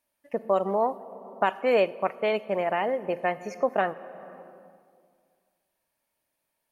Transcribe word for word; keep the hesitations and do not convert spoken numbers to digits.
que formó parte del cuartel general de Francisco Franco.